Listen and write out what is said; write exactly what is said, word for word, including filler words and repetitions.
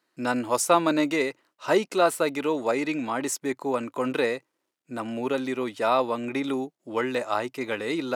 ನನ್ ಹೊಸ ಮನೆಗೆ ಹೈ ಕ್ಲಾಸಾಗಿರೋ ವೈರಿಂಗ್ ಮಾಡಿಸ್ಬೇಕು ಅನ್ಕೊಂಡ್ರೆ ನಮ್ಮೂರಲ್ಲಿರೋ ಯಾವ್ ಅಂಗ್ಡಿಲೂ ಒಳ್ಳೆ ಆಯ್ಕೆಗಳೇ ಇಲ್ಲ.